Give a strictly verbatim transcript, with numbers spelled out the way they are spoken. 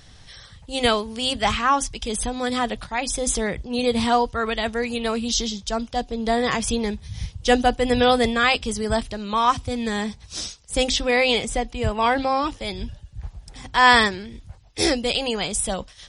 you know, leave the house because someone had a crisis or needed help or whatever. You know, he's just jumped up and done it. I've seen him jump up in the middle of the night because we left a moth in the sanctuary and it set the alarm off. And, um, but anyway, so